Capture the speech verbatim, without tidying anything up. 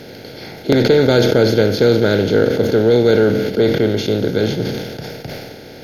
He became vice president sales manager of the Rollwedder bakery machine division.